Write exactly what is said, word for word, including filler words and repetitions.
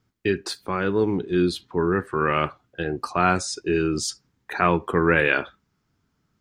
Its phylum is Porifera and class is Calcarea.